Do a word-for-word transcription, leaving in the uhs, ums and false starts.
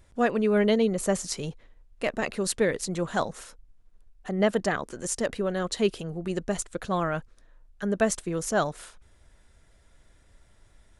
Write when you are in any necessity, get back your spirits and your health. And never doubt that the step you are now taking will be the best for Clara, and the best for yourself.